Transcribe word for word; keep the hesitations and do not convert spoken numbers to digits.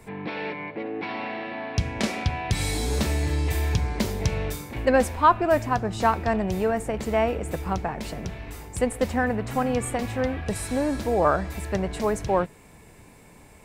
The most popular type of shotgun in the U S A today is the pump action. Since the turn of the twentieth century, the smooth bore has been the choice for